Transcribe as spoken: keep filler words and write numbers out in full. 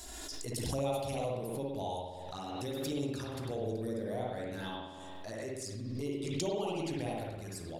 it's playoff caliber football. Uh, they're feeling comfortable with where they're at right now. Uh, it's it, you don't want to get your back up against the wall.